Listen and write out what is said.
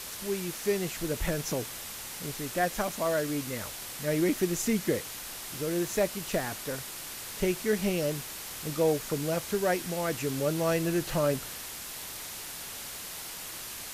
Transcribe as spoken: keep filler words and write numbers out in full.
before you finish with a pencil. Let me see. That's how far I read now. Now you ready for the secret? You go to the second chapter. Take your hand and go from left to right margin, one line at a time.